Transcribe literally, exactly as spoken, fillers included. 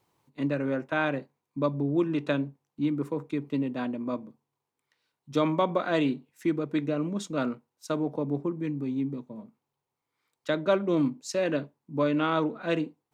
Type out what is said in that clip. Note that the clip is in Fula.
e nder weltare Babba wulli tan yimɓe fof keɓtini dande Babba. Jom Babba ari fiiɓa piggal musgal sabu ko bo hulɓinɓe yimɓe ko. Caggal ɗum seeɗa boynaaru ari